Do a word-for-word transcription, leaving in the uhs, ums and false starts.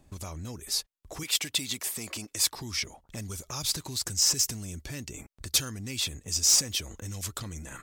without notice. Quick strategic thinking is crucial, and with obstacles consistently impending, determination is essential in overcoming them.